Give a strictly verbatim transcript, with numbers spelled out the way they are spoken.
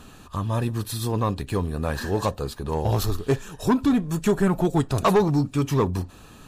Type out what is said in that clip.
あまり仏像なんて興味がない人多かったですけど。ああ、そうですか。え、本当に仏教系の高校行ったんですか？あ、僕仏教中学仏